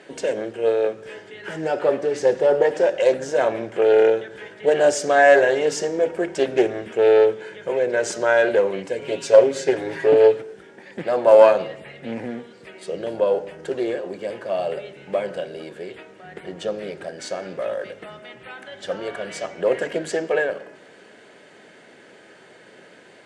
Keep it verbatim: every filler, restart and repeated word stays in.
Temple, and I come to set a better example. When I smile and you see me pretty dimple, and when I smile don't take it so simple. Number one. Mm-hmm. So number today we can call Barrington Levy the Jamaican Sunbird. Jamaican sun. Don't take him simple, you know.